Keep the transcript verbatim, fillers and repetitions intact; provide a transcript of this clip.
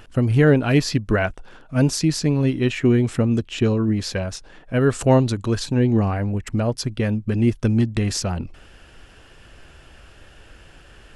From here an icy breath, unceasingly issuing from the chill recess, ever forms a glistening rime which melts again beneath the midday sun.